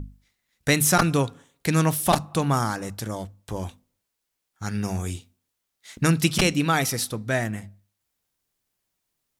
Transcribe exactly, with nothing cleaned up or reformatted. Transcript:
pensando che non ho fatto male troppo a noi. Non ti chiedi mai se sto bene?